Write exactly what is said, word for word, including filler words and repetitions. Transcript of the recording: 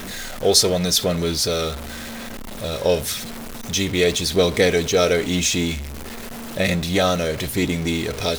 Also on this one was uh, uh, of G B H as well, Gedo, Jado, Ishii, and Yano defeating the Apache